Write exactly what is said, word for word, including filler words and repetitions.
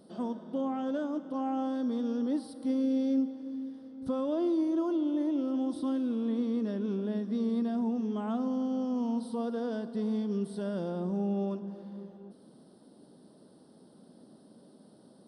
يحض على طعام المسكين فويل للمصلين الذين هم عن صلاتهم ساهون